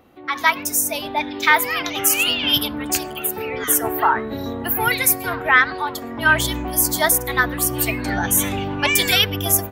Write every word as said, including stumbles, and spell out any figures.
I'd like to say that it has been an extremely enriching experience so far. Before this program, entrepreneurship was just another subject to us. But today, because of